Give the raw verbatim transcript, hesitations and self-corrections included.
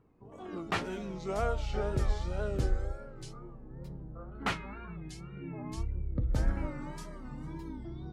The things I should have said.